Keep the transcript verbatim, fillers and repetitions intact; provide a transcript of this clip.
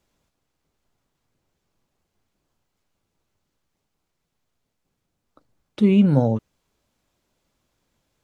对于某